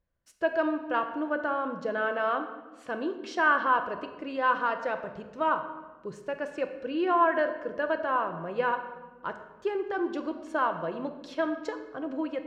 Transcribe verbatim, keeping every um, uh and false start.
पुस्तकं प्राप्नुवतां जनानां समीक्षाः प्रतिक्रियाः च पठित्वा पुस्तकस्य प्री-आर्डर् कृतवता मया अत्यन्तं जुगुप्सा वैमुख्यं च अनुभूयते।